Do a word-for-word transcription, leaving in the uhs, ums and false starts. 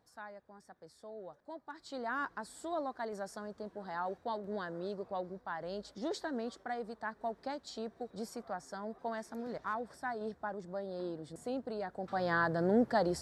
Saia com essa pessoa, compartilhar a sua localização em tempo real com algum amigo, com algum parente, justamente para evitar qualquer tipo de situação com essa mulher. Ao sair para os banheiros, sempre ir acompanhada, nunca ir